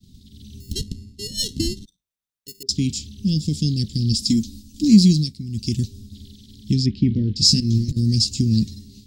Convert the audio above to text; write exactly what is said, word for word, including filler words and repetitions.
Speech. I'll fulfill my promise to you. Please use my communicator. Use the keyboard to send whatever message you want.